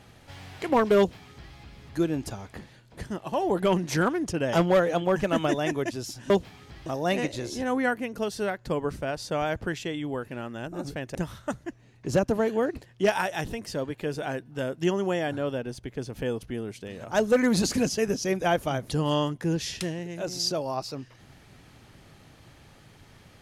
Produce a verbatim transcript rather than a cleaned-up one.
Good morning, Bill. Guten Tag. Oh, we're going German today. I'm, wor- I'm working on my languages. My languages. You know, we are getting close to Oktoberfest, so I appreciate you working on that. That's fantastic. Is that the right word? Yeah, I, I think so, because I, the the only way I know that is because of Felix Bueller's Day Off. I literally was just going to say the same high five. Dankeschön. That's so awesome.